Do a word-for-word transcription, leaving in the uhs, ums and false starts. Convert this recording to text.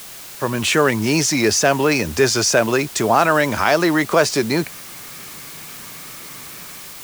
From ensuring easy assembly and disassembly to honoring highly requested new